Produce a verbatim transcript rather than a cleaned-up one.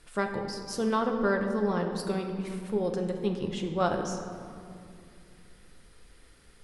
Freckles, so not a bird of the line was going to be fooled into thinking she was.